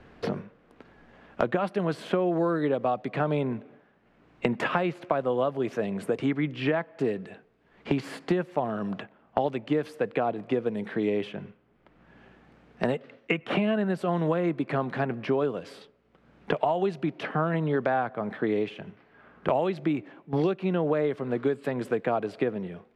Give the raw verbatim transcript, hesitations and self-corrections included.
Augustine was so worried about becoming enticed by the lovely things that he rejected, he stiff-armed all the gifts that God had given in creation. And it, it can, in its own way, become kind of joyless, to always be turning your back on creation, to always be looking away from the good things that God has given you.